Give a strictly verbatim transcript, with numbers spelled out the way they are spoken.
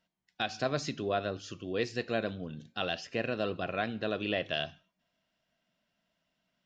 Estava situada al sud-oest de Claramunt, a l'esquerra del barranc de la Vileta.